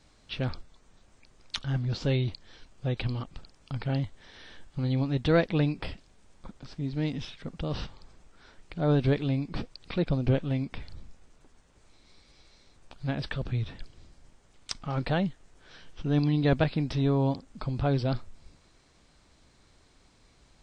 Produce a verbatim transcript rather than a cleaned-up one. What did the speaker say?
um, you'll see they come up. Okay, and then you want the direct link. Excuse me, it's dropped off. Go with the direct link. Click on the direct link, and that is copied. Okay, so then when you go back into your composer,